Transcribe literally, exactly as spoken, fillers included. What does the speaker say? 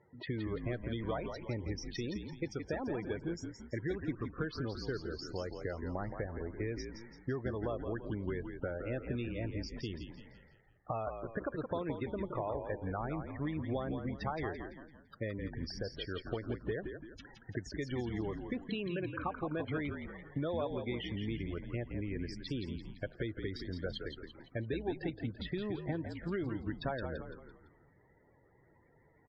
To Anthony Wright and his team. It's a family business, and if you're looking for personal service like uh, my family is, you're going to love working with uh, Anthony and his team. Uh, pick up the phone and give them a call at nine three one RETIRED, and you can set your appointment there. You can schedule your fifteen-minute complimentary, no-obligation meeting with Anthony and his team at Faith-Based Investing, and they will take you to and through retirement.